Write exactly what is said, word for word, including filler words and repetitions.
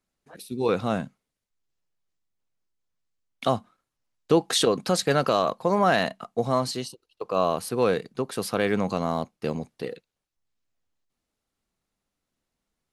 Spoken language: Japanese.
すごい、はい。あ、読書、確かになんか、この前お話しした時とか、すごい読書されるのかなって思って。